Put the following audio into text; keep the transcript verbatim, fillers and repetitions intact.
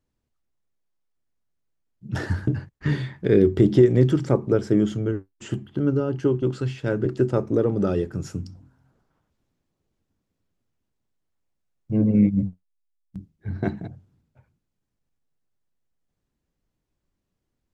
Ee, peki ne tür tatlılar seviyorsun? Böyle sütlü mü daha çok yoksa şerbetli tatlılara mı daha yakınsın? Hmm.